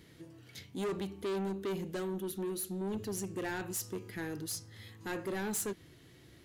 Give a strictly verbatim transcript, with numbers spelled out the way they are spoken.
e obtenho o perdão dos meus muitos e graves pecados, a graça